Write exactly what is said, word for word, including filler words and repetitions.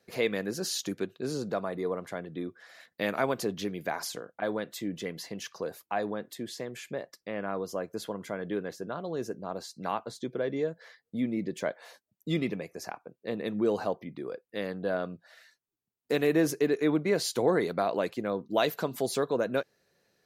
hey man, this is stupid. This is a dumb idea what I'm trying to do. And I went to Jimmy Vassar. I went to James Hinchcliffe. I went to Sam Schmidt. And I was like, this is what I'm trying to do. And they said, not only is it not a, not a stupid idea, you need to try, you need to make this happen and, and we'll help you do it. And, um, and it is, it, it would be a story about like, you know, life come full circle that no,